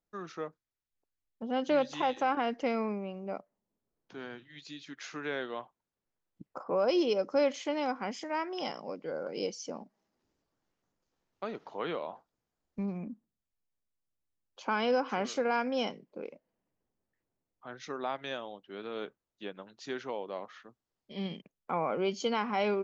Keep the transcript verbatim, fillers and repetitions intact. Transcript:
试试。好像这个泰预计餐还挺有名的，对，预计去吃这个。可以可以吃那个韩式拉面，我觉得也行。啊，也可以啊。嗯，尝一个韩式是拉面，对，韩式拉面，我觉得也能接受，倒是。嗯，哦，瑞吉娜还有